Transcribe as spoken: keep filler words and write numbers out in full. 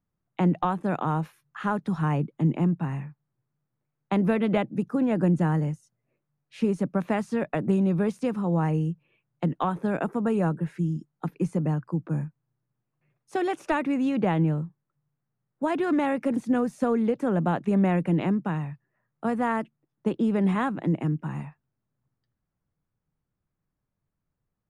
and author of How to Hide an Empire. And Bernadette Vicuña Gonzalez. She is a professor at the University of Hawaii and author of a biography of Isabel Cooper. So let's start with you, Daniel. Why do Americans know so little about the American empire, or that they even have an empire?